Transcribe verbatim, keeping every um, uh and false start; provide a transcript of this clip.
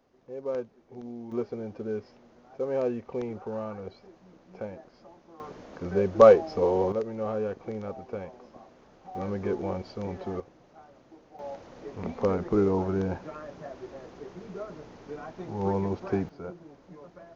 Anybody who listening to this, tell me how you clean piranhas tanks. Because they bite, so let me know how y'all clean out the tanks. Let me get one soon too. I'm gonna probably put it over there where all those tapes at.